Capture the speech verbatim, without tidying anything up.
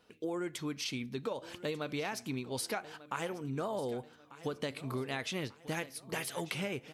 in order to achieve the goal. Now you might be asking me, well, Scott, I don't know what that congruent action is. That's that's okay.